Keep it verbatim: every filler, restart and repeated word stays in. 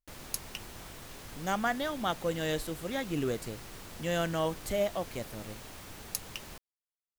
Ng'ama ne omako nyoyo sufuria gi lwete, nyoyono te okethore.